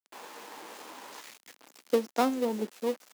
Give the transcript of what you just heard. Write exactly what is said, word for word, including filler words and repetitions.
султан лобачев